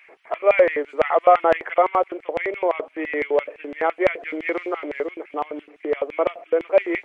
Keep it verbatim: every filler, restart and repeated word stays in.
الله زعبان أي كرامات تغينوا أبدي والميادية جميرنا نيرون إحنا ونسي أزمرات لنغي